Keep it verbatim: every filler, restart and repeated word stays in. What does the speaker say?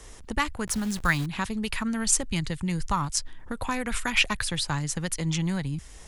The backwoodsman's brain, having become the recipient of new thoughts, required a fresh exercise of its ingenuity.